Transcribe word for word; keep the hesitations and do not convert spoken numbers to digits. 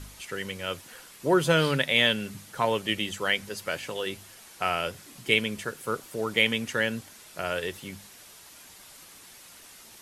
streaming of Warzone and Call of Duty's Ranked, especially uh, gaming tr- for for gaming trend. Uh, if you